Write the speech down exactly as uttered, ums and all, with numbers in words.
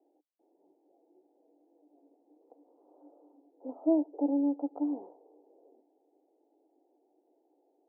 Плохая сторона какая?